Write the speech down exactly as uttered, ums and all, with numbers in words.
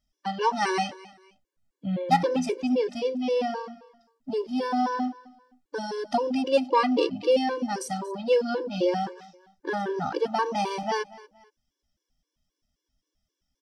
lo ngại. Ừ. Chắc là mình sẽ tìm hiểu thêm về uh, những cái uh, uh, thông tin liên quan đến cái uh, mạng xã hội nhiều hơn để uh, uh, nói cho ba mẹ và